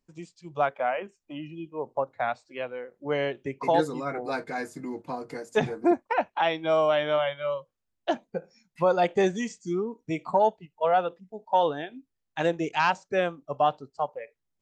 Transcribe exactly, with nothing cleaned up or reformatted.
these two black guys, they usually do a podcast together where they call. There's people... a lot of black guys who do a podcast together. I know, I know, I know. But like, there's these two. They call people, or rather, people call in, and then they ask them about the topic.